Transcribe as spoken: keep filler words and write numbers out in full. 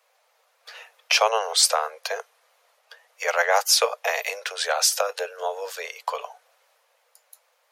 Ciò nonostante, il ragazzo è entusiasta del nuovo veicolo.